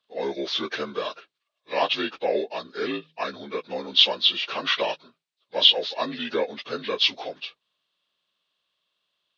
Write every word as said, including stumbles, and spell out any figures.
Euro für Kemberg. Radwegbau an L hundertneunundzwanzig kann starten, was auf Anlieger und Pendler zukommt.